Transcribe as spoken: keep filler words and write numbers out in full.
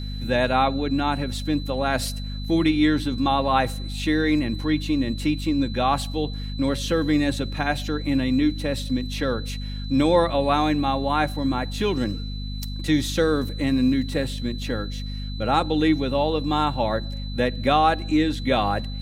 that I would not have spent the last forty years of my life sharing and preaching and teaching the gospel, nor serving as a pastor in a New Testament church, nor allowing my wife or my children to serve in a New Testament church. But I believe with all of my heart that God is God.